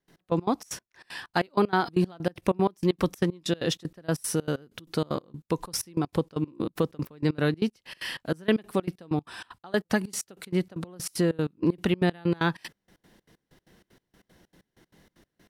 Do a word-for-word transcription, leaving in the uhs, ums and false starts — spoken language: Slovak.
pomoc, aj ona vyhľadať pomoc, nepodceniť, že ešte teraz túto pokosím a potom, potom pôjdem rodiť. Zrejme kvôli tomu. Ale takisto, keď je tá bolesť neprimeraná,